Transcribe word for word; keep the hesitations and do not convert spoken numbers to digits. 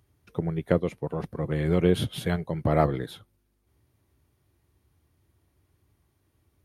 comunicados por los proveedores sean comparables.